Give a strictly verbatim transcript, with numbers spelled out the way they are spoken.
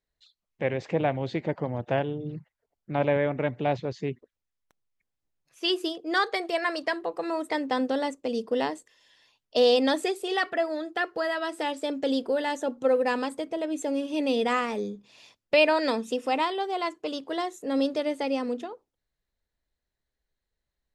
pero es que la música como tal no le veo un reemplazo así. Sí, sí, no te entiendo, a mí tampoco me gustan tanto las películas. Eh, no sé si la pregunta pueda basarse en películas o programas de televisión en general, pero no, si fuera lo de las películas, no me interesaría mucho.